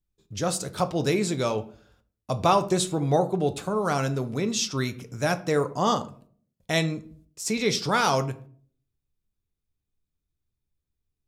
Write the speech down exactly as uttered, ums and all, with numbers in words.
just a couple days ago about this remarkable turnaround in the win streak that they're on. And C J Stroud